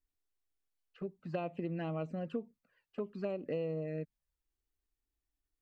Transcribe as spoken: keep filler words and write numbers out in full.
Çok güzel filmler var. Sana çok çok güzel e,